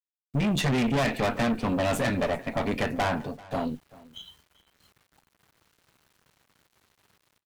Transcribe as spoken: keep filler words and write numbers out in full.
Nincs elég gyertya a templomban az embereknek, akiket bántottam.